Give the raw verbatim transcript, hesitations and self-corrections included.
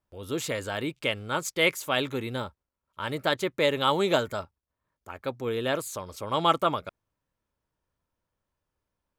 म्हजो शेजारी केन्नाच टॅक्स फायल करीना आनी ताचें पेरगांवूय घालता. ताका पळयल्यार सणसणो मारता म्हाका.